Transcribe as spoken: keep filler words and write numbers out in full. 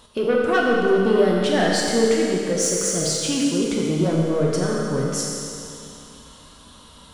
It would probably be unjust to attribute this success chiefly to the young lord's eloquence.